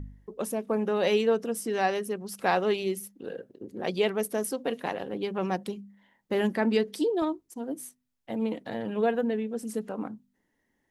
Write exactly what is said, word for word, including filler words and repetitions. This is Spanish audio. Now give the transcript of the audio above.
O sea, cuando he ido a otras ciudades he buscado y es, eh, la hierba está súper cara, la hierba mate. Pero en cambio aquí no, ¿sabes? En mi- en el lugar donde vivo sí se toma.